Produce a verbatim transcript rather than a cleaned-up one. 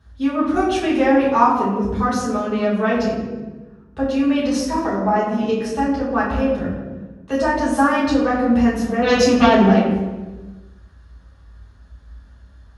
You reproach me very often with parsimony of writing, but you may discover by the extent of my paper that I design to recompense rarity by length.